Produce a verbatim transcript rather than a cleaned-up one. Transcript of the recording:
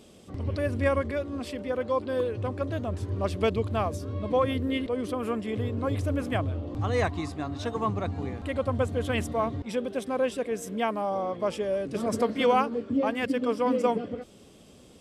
No bo to jest wiarygodny, wiarygodny tam kandydat, znaczy według nas. No bo inni to już są rządzili, no i chcemy zmiany. Ale jakiej zmiany? Czego wam brakuje? Takiego tam bezpieczeństwa i żeby też nareszcie jakaś zmiana właśnie też nastąpiła, a nie tylko rządzą.